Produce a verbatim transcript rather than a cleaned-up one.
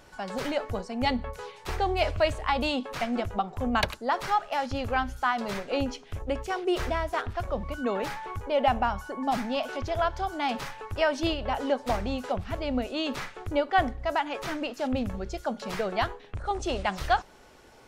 và dữ liệu của doanh nhân. Công nghệ Face i đê đăng nhập bằng khuôn mặt. Laptop L G Grand Style mười một inch được trang bị đa dạng các cổng kết nối. Để đảm bảo sự mỏng nhẹ cho chiếc laptop này, L G đã lược bỏ đi cổng H D M I. Nếu cần, các bạn hãy trang bị cho mình một chiếc cổng chuyển đổi nhé. Không chỉ đẳng cấp